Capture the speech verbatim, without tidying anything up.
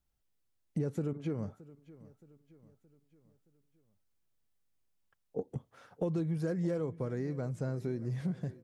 Yatırımcı mı? O, o da güzel yer o parayı, ben sana söyleyeyim.